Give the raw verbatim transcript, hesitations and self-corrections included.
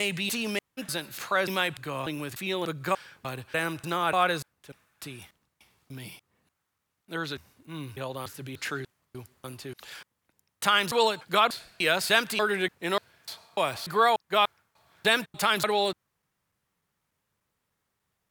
maybe see me present present my going with feeling of God, am not God is to see me. There's a mm, held on to be true unto times will it God see us empty in order to in order to us grow. God empty times God will